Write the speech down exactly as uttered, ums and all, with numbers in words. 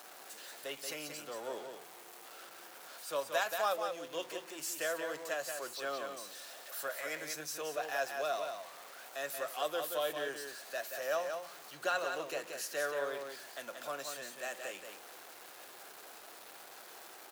they changed the rule. So that's why when you look at the steroid test for Jones, for Anderson Silva as well, and for other fighters that fail, you got to look at the steroid and the punishment that they